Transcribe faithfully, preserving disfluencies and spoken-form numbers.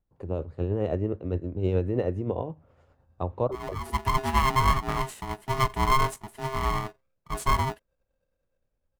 كده خلّينا قديمة مد هي مدينة قديمة آه، أو قرية